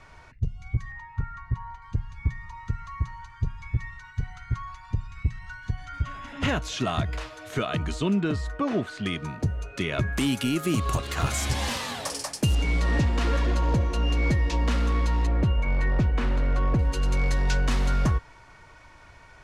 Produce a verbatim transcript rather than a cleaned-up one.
Herzschlag für ein gesundes Berufsleben. Der B G W-Podcast.